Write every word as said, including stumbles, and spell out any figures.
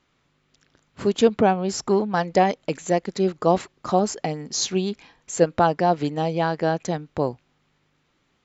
Fuchun Primary School Mandai Executive Golf Course and Sri Senpaga Vinayagar Temple